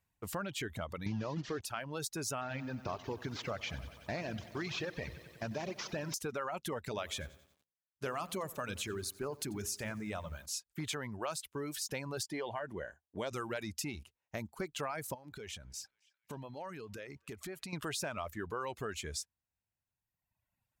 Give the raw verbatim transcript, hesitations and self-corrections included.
The furniture company known for timeless design and thoughtful construction and free shipping, and that extends to their outdoor collection. Their outdoor furniture is built to withstand the elements, featuring rust-proof stainless steel hardware, weather-ready teak, and quick-dry foam cushions. For Memorial Day, get fifteen percent off your Burrow purchase